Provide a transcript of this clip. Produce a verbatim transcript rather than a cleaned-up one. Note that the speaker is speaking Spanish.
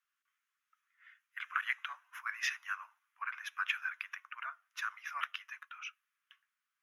El proyecto fue diseñado por el despacho de arquitectura Chamizo Arquitectos.